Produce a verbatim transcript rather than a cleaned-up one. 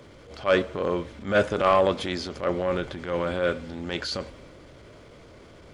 type of methodologies if I wanted to go ahead and make some